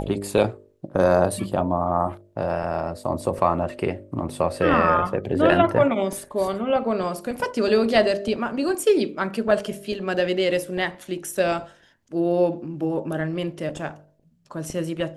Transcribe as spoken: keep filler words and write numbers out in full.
Netflix, eh, si chiama eh, Sons of Anarchy, non so se sei Ah, non la presente. conosco, non la conosco. Infatti volevo chiederti, ma mi consigli anche qualche film da vedere su Netflix eh, o boh, banalmente, cioè qualsiasi piattaforma?